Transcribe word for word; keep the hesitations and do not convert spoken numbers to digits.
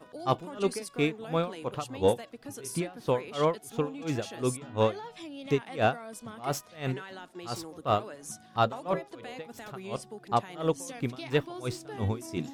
আপোনালোকে সেই সময়ৰ কথা ভাবক যেতিয়া চৰকাৰৰ ওচৰলৈ যাবলগীয়া হয় তেতিয়া বাছ ষ্টেণ্ড হাস্পতাল আদালত প্ৰত্যেক স্থানত আপোনালোকৰ কিমান যে সমস্যা নহৈছিল